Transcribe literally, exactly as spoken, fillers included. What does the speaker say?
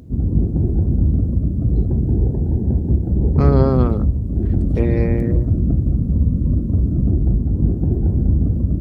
うんうん。ええ。